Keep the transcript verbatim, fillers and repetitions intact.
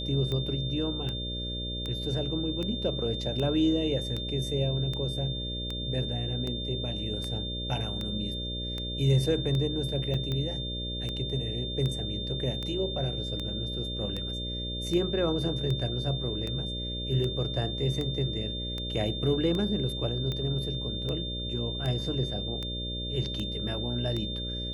otro idioma. Esto es algo muy bonito, aprovechar la vida y hacer que sea una cosa verdaderamente valiosa para uno mismo. Y de eso depende nuestra creatividad. Hay que tener el pensamiento creativo para resolver nuestros problemas. Siempre vamos a enfrentarnos a problemas y lo importante es entender que hay problemas en los cuales no tenemos el control. Yo a eso les hago el quite, me hago a un ladito.